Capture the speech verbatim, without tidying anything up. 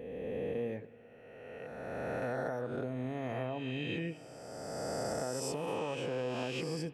É, cara, realmente, cara, eu sou, acho,